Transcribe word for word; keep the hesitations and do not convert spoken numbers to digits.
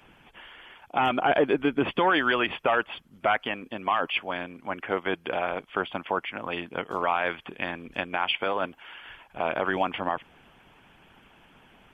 Um, I, the, the story really starts back in, in March when, when COVID uh, first unfortunately arrived in, in Nashville, and uh, everyone from our